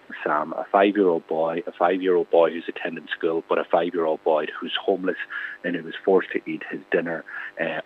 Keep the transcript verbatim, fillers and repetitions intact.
Sam, a five-year-old boy, a five-year-old boy who's attending school, but a five-year-old boy who's homeless and who was forced to eat his dinner uh,